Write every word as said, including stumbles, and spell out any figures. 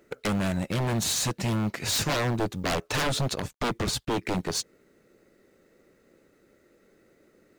in an immense setting surrounded by thousands of people speaking a